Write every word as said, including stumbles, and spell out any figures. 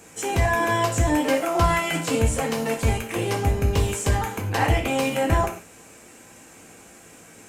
Sanda ke kai mun nisa, na rage da nau.